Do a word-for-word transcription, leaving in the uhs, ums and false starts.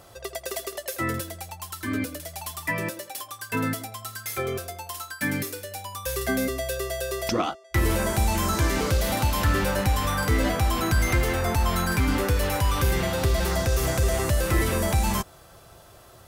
Drop.